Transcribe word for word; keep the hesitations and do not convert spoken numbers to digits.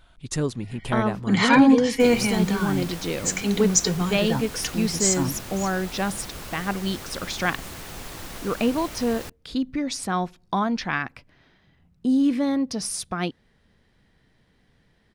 He tells me he carried um, out my how many things that he wanted to do with vague excuses or just bad weeks or stress. You're able to keep yourself on track, even despite